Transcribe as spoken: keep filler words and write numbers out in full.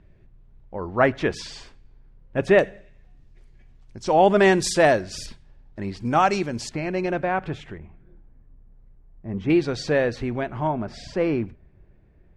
or righteous. That's it. It's all the man says. And he's not even standing in a baptistry. And Jesus says he went home a saved